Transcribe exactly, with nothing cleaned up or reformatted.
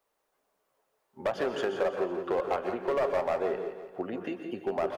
Va ser un centre productor agrícola, ramader, polític i comercial.